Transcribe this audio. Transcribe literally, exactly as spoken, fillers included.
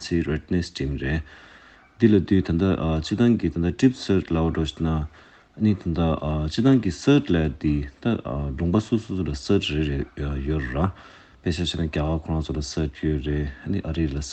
si redness team re dilo di tanda chidang ki tanda tip cert laudos na ani tanda chidang ki cert la di ta dongba su su la cert re yor ra pesha chana kya khona so la cert re ani ari la